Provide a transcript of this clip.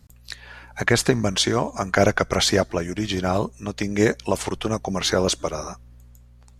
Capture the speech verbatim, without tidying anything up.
Aquesta invenció, encara que apreciable i original, no tingué la fortuna comercial esperada.